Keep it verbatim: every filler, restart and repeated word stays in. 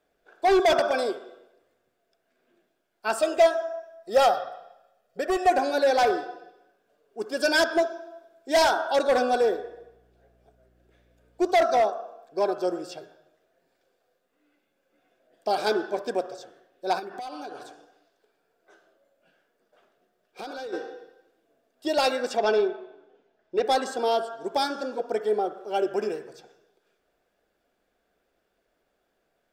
कोही बाट पनि आशंका या विभिन्न ढंगले यसलाई उत्तेजनात्मक या अर्को ढंगले कुतर्क गर्न जरुरी छैन। तर हामी प्रतिबद्ध छौं, यसलाई हामी पालना गर्छौं। हामीलाई के लागेको छ भने नेपाली समाज रूपान्तरणको प्रक्रियामा अगाडि बढिरहेको छ।